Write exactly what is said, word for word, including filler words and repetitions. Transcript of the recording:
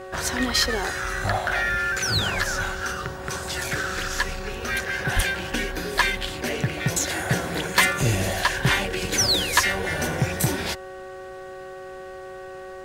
Turn that shit up.